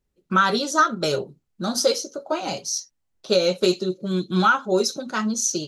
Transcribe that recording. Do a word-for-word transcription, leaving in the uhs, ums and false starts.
Maria Isabel, não sei se tu conhece, que é feito com um arroz com carne seca.